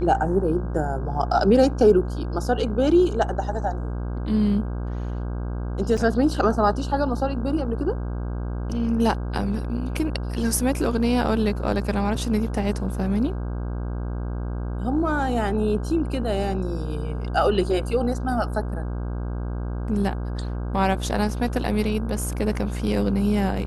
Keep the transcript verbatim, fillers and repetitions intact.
لأ أمير عيد ما هو أمير عيد كايروكي، مسار إجباري لأ ده حاجة تانية. إمم. أنتِ ما سمعتيش ما سمعتيش حاجة لمسار إجباري قبل كده؟ إمم، لأ م ممكن لو سمعت الأغنية أقول لِك آه، لكن أنا ما أعرفش إن دي بتاعتهم، فاهماني؟ هُم يعني team كده يعني أقول لِك يعني في أغنية اسمها فاكرة. لأ، ما أعرفش، أنا سمعت لأمير عيد بس كده كان في أغنية